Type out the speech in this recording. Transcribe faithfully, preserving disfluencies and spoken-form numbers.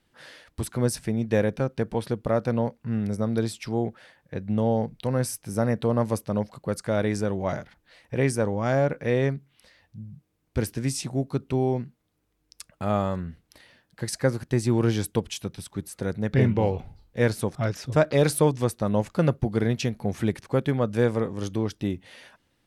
Пускаме се в едни дерета, те после правят едно, м- не знам дали си чувал, едно, то не е състезание, то е една възстановка, която се казва Razor Wire. Razor Wire е, представи си го като, а, как се казваха тези оръжия с топчетата, с които се стрелят, не пейнтбол. Airsoft. Airsoft. Това е Airsoft възстановка на пограничен конфликт, в който има две връждуващи